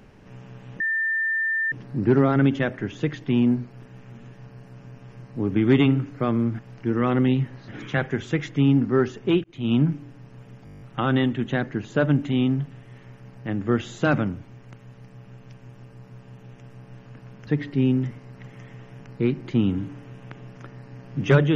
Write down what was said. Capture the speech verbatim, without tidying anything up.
Deuteronomy chapter sixteen. We'll be reading from Deuteronomy chapter sixteen, verse eighteen, on into chapter seventeen and verse seven. sixteen, eighteen. Judges